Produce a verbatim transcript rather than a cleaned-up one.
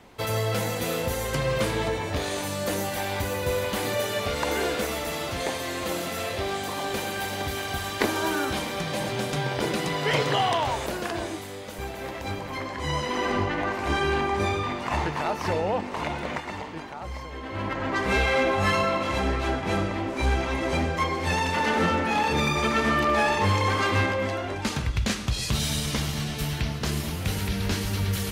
Picasso! Picasso!